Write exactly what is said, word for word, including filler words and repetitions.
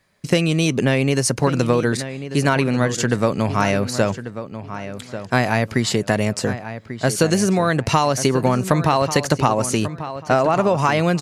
Thing you need, but no, you need the support of the voters. He's not even registered to vote in Ohio, so I, I appreciate that answer. Uh, so this is more into policy. We're going from politics to policy. Uh, a lot of Ohioans